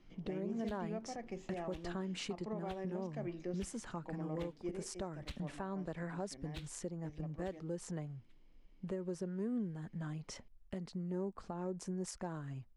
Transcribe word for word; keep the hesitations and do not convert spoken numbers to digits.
During the night, at what time she did not know, Missus Hawken awoke with a start and found that her husband was sitting up in bed listening. There was a moon that night, and no clouds in the sky.